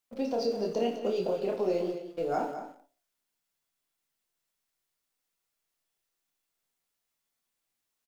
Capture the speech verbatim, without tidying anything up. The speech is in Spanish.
propia estación de tren. Oye, cualquiera podría llegar.